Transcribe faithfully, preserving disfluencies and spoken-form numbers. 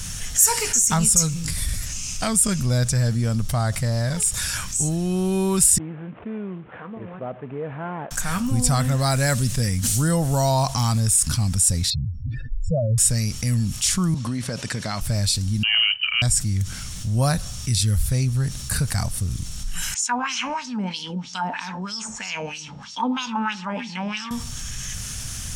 So good to see I'm you so, too. I'm so glad to have you on the podcast. Ooh, season two. Come on. It's about to get hot. Come on. We talking about everything. Real, raw, honest conversation. So, say in true Grief at the Cookout fashion, you know, I ask you, what is your favorite cookout food? So I have many, but I will say, on my mind right now,